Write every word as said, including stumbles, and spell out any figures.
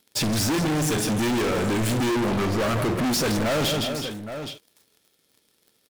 Si vous aimez cette idée de vidéo où on veut voir un peu plus à l'image,